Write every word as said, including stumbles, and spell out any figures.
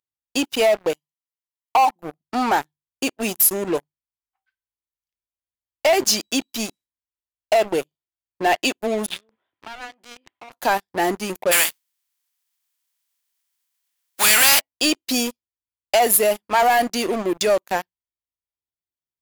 ịpị egbe, ọgụ, mma, ịkpụ ite ụlọ. E ji ịpị egbe na ịkpụ ụzụ mara ndị Ọka na ndị Nkwere, were ịpị eze mara ndị Ụmụdịọka.